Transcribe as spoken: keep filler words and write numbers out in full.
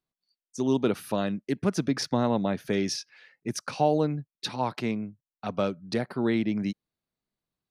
It's a little bit of fun. It puts a big smile on my face. It's Colin talking about decorating the